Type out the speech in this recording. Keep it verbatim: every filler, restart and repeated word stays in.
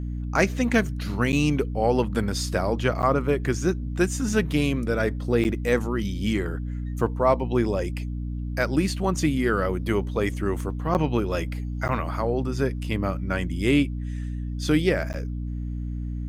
I think I've drained all of the nostalgia out of it because th- this is a game that I played every year for probably like at least once a year. I would do a playthrough for probably like, I don't know, how old is it? Came out in ninety-eight. So yeah,